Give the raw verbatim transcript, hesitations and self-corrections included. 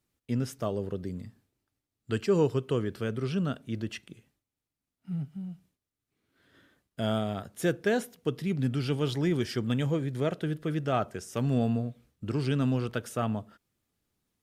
і не стало в родині. До чого готові твоя дружина і дочки? Угу. Це тест потрібний, дуже важливий, щоб на нього відверто відповідати самому. Дружина може так само.